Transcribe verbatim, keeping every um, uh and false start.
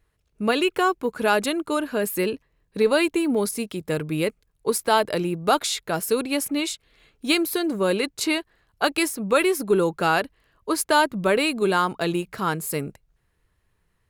ملکہ پکھراجن کوٚر حٲصِل روٲیتی موسیقی تربیت استاد علی بخش کاسوریس نِش، ییٚمۍ سُنٛد وٲلد چھِ أکِس بٔڑِس گلوکار استاد بڑے غلام علی خان سٕنٛدۍ۔